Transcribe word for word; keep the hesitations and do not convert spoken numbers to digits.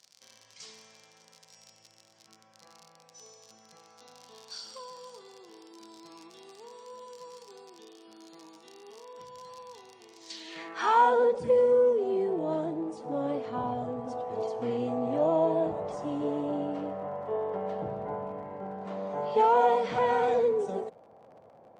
How do you want my hand between your teeth? Your hands are